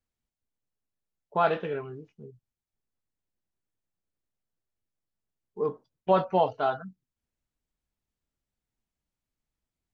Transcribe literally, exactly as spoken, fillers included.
quarenta gramas, isso aí. Pode portar, né?